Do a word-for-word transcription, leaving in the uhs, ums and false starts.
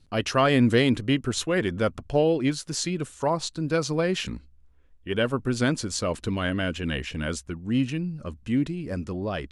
I try in vain to be persuaded that the pole is the seat of frost and desolation. It ever presents itself to my imagination as the region of beauty and delight.